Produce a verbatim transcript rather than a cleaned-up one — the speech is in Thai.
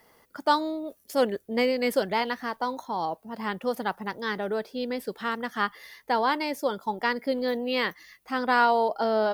ก็ต้อง ส่วน ใน ในส่วนแรกนะคะ ต้องขอประทานโทษสำหรับพนักงานเราด้วยที่ไม่สุภาพนะคะ แต่ว่าในส่วนของการคืนเงินเนี่ย ทางเรา เอ่อ